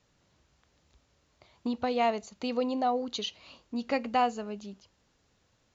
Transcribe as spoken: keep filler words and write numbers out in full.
не появится ты его не научишь никогда заводить